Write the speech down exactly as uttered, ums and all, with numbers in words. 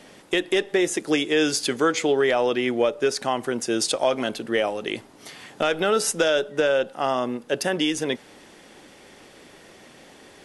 It, it basically is to virtual reality what this conference is to augmented reality. And I've noticed that, that um, attendees and